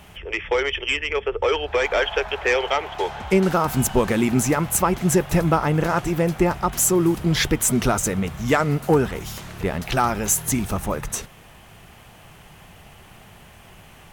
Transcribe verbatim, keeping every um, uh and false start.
Und ich freue mich schon riesig auf das Eurobike-Altstadtkriterium Ravensburg. In Ravensburg erleben Sie am zweiten September ein Radevent der absoluten Spitzenklasse mit Jan Ullrich, der ein klares Ziel verfolgt.